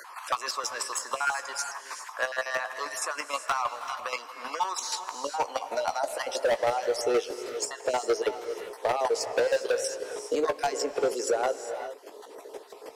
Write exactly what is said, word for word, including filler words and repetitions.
fazer suas necessidades. É, eles se alimentavam também nos, no, na, na frente de trabalho, ou seja, sentados em paus, pedras, em locais improvisados.